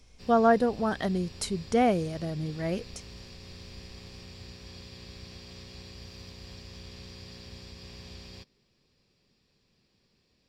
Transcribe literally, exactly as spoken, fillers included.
Well, I don't want any today, at any rate.